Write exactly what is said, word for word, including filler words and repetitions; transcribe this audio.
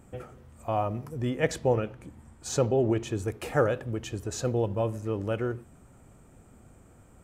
um, the exponent symbol, which is the caret, which is the symbol above the letter